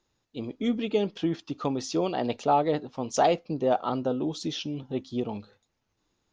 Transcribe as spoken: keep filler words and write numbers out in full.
Im Übrigen prüft die Kommission eine Klage von Seiten der andalusischen Regierung.